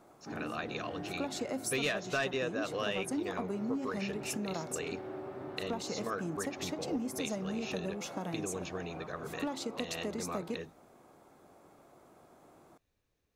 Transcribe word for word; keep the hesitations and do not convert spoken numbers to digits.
It's kind of the ideology. But yeah, it's the idea that, like, you know, corporations should basically, and smart, rich people basically should be the ones running the government, and democracy.